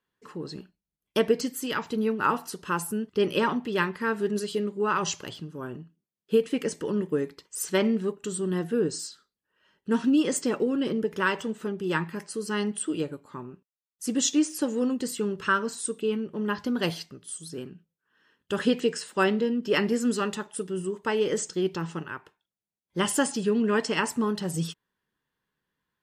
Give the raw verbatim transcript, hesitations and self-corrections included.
Cosi. Er bittet sie, auf den Jungen aufzupassen, denn er und Bianca würden sich in Ruhe aussprechen wollen. Hedwig ist beunruhigt. Sven wirkte so nervös. Noch nie ist er ohne in Begleitung von Bianca zu sein zu ihr gekommen. Sie beschließt, zur Wohnung des jungen Paares zu gehen, um nach dem Rechten zu sehen. Doch Hedwigs Freundin, die an diesem Sonntag zu Besuch bei ihr ist, rät davon ab. Lass das die jungen Leute erstmal unter sich.